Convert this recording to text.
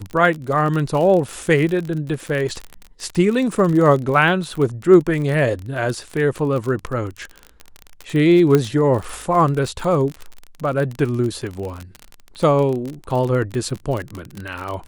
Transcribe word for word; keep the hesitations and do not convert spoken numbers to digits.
bright garments all faded and defaced, stealing from your glance with drooping head, as fearful of reproach. She was your fondest hope, but a delusive one, so call her disappointment now.